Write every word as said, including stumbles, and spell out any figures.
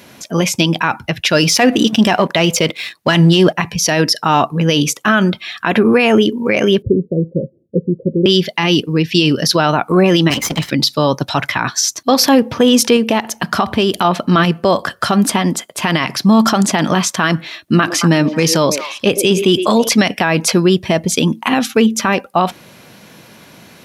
listening app of choice so that you can get updated when new episodes are released. And I'd really, really appreciate it if you could leave a review as well. That really makes a difference for the podcast. Also, please do get a copy of my book, Content ten X, More Content, Less Time, Maximum Results. It is the ultimate guide to repurposing every type of